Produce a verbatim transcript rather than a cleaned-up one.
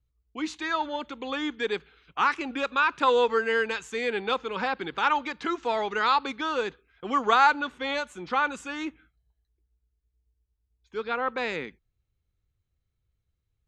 We still want to believe that if I can dip my toe over in there in that sin and nothing will happen, if I don't get too far over there, I'll be good. And we're riding the fence and trying to see. Still got our bag.